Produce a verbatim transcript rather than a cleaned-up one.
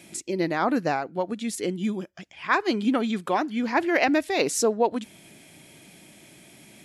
in and out of that, what would you say? And you having, you know, you've gone, you have your M F A. So what would you